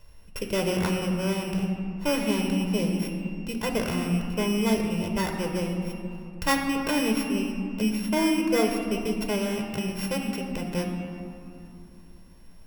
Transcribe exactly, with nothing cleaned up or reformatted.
Together on the veranda, her hand in his, the other arm ran lightly about her waist. Talking earnestly and so close to each other in the subject of her